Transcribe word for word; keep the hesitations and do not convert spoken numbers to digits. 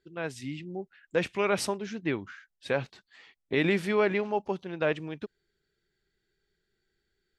do nazismo, da exploração dos judeus, certo? Ele viu ali uma oportunidade muito